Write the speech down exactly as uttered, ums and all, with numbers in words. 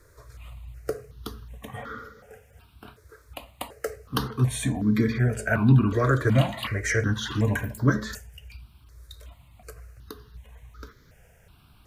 Let's see what we get here. Let's add a little bit of water to that. Make sure that's a little bit wet.